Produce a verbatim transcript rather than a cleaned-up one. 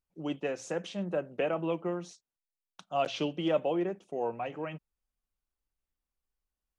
with the exception that beta blockers uh, should be avoided for migraine